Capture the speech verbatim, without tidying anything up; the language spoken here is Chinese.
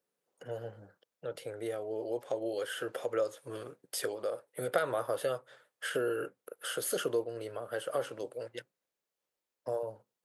嗯，那挺厉害。我我跑步我是跑不了这么久的，因为半马好像是是四十多公里吗？还是二十多公里啊？哦。